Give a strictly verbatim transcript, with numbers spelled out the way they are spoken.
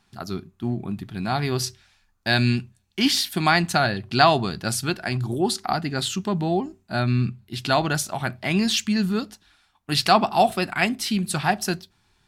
Also du und die Plenarios. Ähm, ich für meinen Teil glaube, das wird ein großartiger Super Bowl. Ähm, ich glaube, dass es auch ein enges Spiel wird. Und ich glaube auch, wenn ein Team zur Halbzeit